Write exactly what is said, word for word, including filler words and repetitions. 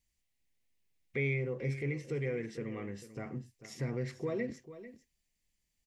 Pero es que la historia del ser humano está, ¿sabes cuál es?